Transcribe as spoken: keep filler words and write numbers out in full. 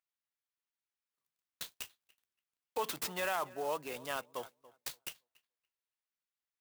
Otu tinyere abụọ ga-enye atọ.